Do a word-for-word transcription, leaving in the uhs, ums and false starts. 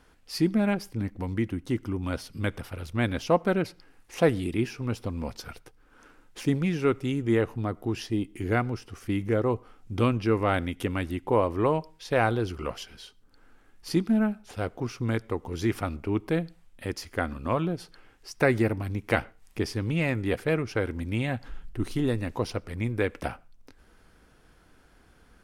Σήμερα στην εκπομπή του κύκλου μας «Μεταφρασμένες όπερες» θα γυρίσουμε στον Μότσαρτ. Θυμίζω ότι ήδη έχουμε ακούσει γάμους του Φίγκαρο, Ντον Τζοβάνι και Μαγικό Αυλό σε άλλες γλώσσες. Σήμερα θα ακούσουμε το Κοζί φαν τούτε, έτσι κάνουν όλες, στα γερμανικά και σε μία ενδιαφέρουσα ερμηνεία του χίλια εννιακόσια πενήντα επτά.